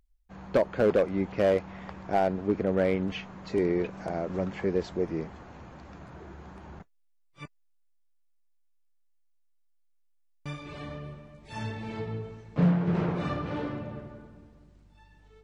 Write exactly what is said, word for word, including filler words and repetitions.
dot co dot U K, and we can arrange to uh, run through this with you.